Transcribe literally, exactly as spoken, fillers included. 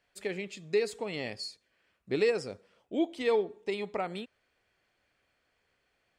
que a gente desconhece. Beleza? O que eu tenho para mim